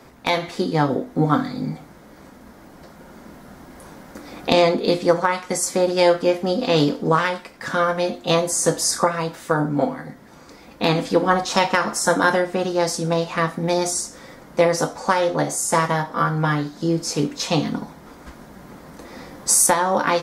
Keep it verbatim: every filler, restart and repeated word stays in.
and P O one. And if you like this video, give me a like, comment, and subscribe for more. And if you want to check out some other videos you may have missed, there's a playlist set up on my YouTube channel. So I